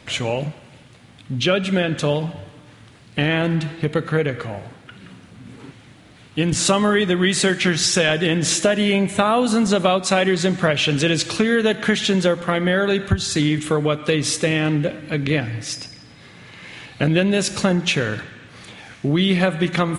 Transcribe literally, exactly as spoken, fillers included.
judgmental, and hypocritical. In summary, the researchers said, in studying thousands of outsiders' impressions, it is clear that Christians are primarily perceived for what they stand against. And then this clincher, we have become